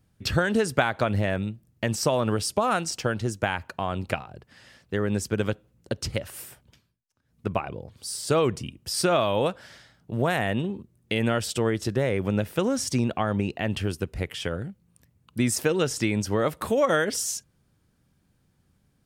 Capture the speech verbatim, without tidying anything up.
turned his back on him, and Saul, in response, turned his back on God. They were in this bit of a, a tiff. The Bible, so deep. So when, in our story today, when the Philistine army enters the picture, these Philistines were, of course,